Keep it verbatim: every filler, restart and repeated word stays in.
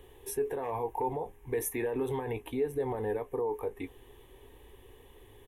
este trabajo como vestir a los maniquíes de manera provocativa.